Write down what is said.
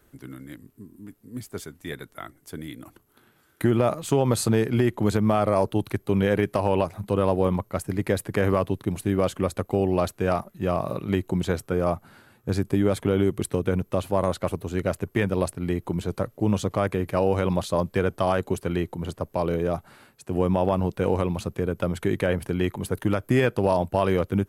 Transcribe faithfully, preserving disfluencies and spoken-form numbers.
niin mistä se tiedetään, että se niin on? Kyllä Suomessa niin liikkumisen määrää on tutkittu niin eri tahoilla todella voimakkaasti. Likes tekee hyvää tutkimusta Jyväskylästä koululaista ja, ja liikkumisesta ja, ja sitten Jyväskylän yliopisto on tehnyt taas varhaiskasvatusikäisten pienten lasten liikkumisesta. Kunnossa kaiken ikään ohjelmassa on, tiedetään aikuisten liikkumisesta paljon ja sitten Voimaa vanhuuteen ohjelmassa tiedetään myöskin ikäihmisten liikkumista. Että kyllä tietoa on paljon, että nyt